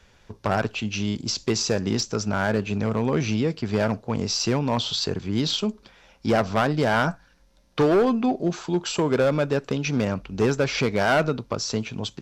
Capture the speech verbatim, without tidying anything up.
por parte de especialistas na área de neurologia que vieram conhecer o nosso serviço e avaliar todo o fluxograma de atendimento, desde a chegada do paciente no hospital,